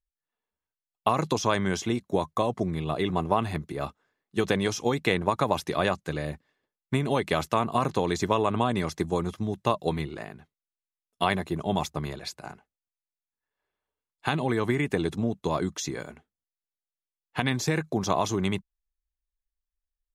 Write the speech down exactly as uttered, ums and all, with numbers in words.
Arto sai myös liikkua kaupungilla ilman vanhempia, joten jos oikein vakavasti ajattelee, niin oikeastaan Arto olisi vallan mainiosti voinut muuttaa omilleen. Ainakin omasta mielestään. Hän oli jo viritellyt muuttoa yksiöön. Hänen serkkunsa asui nimittäin